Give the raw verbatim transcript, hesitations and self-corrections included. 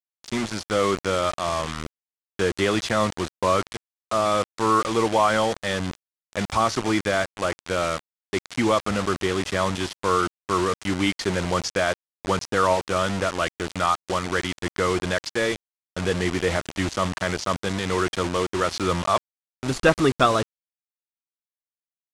seems as though the um, the daily challenge was bugged uh, for a little while, and and possibly that like the they queue up a number of daily challenges for, for a few weeks, and then once that once they're all done, that like there's not one ready to go the next day, and then maybe they have to do some kind of something in order to load the rest of them up. This definitely felt like